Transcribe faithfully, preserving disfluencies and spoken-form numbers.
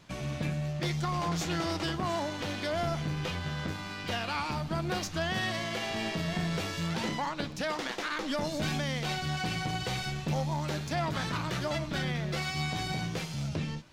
because you're the only girl that I understand. Honey, tell me I'm your man. Oh, honey, tell me I'm your man.